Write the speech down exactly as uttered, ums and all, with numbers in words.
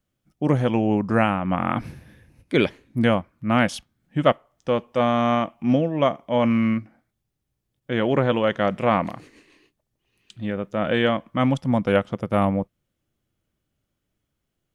urheiludraamaa. Kyllä. Joo, nice. Hyvä. Tota, mulla on, ei ole urheilu eikä draamaa. Ja tota, ei ole, mä en muista monta jaksoa tätä on, mutta